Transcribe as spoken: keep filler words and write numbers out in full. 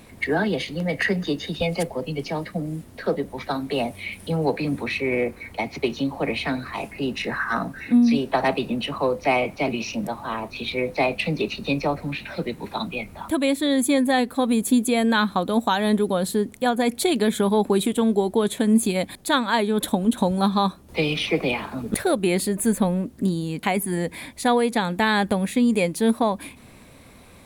主要也是因为春节期间在国内的交通特别不方便，因为我并不是来自北京或者上海可以直航，嗯、所以到达北京之后再再旅行的话，其实在春节期间交通是特别不方便的。特别是现在 COVID 期间呢，好多华人如果是要在这个时候回去中国过春节，障碍就重重了哈。对，是的呀。嗯、特别是自从你孩子稍微长大懂事一点之后，